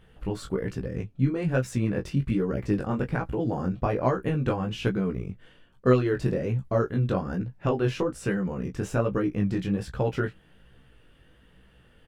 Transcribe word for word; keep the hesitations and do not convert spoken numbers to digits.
Capitol Square today, you may have seen a teepee erected on the Capitol lawn by Art and Dawn Shagoni. Earlier today, Art and Dawn held a short ceremony to celebrate Indigenous culture